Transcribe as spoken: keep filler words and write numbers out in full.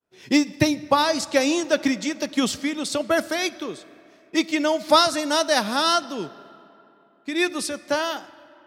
E tem pais que ainda acreditam que os filhos são perfeitos e que não fazem nada errado. Querido, você está